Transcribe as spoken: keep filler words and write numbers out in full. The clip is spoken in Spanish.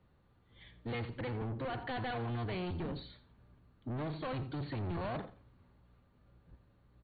Les preguntó a cada uno de ellos: ¿No soy tu Señor?